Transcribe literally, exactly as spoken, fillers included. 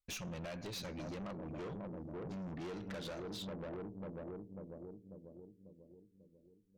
Els homenatges a Guillem Agulló i Muriel Casals.